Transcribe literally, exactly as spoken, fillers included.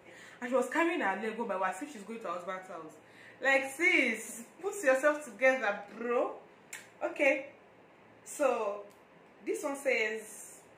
and she was carrying her leg over as if she's going to her husband's house. Like, sis, put yourself together, bro. Okay, so this one says,